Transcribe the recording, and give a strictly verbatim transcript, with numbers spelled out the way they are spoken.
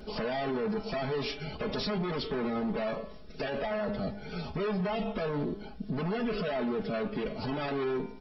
ख्याल और जो ख्वाहिश और तसव्वुर इस प्रोग्राम का तय पाया था, वो इस बात पर बुनियादी ख्याल ये था कि हमारे